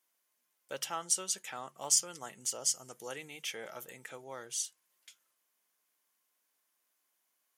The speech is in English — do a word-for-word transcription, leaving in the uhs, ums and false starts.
Betanzos's account also enlightens us on the bloody nature of Inca wars.